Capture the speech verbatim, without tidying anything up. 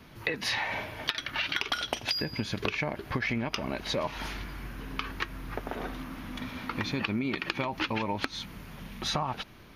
it's stiffness of the shot pushing up on itself. They said to me it felt a little soft.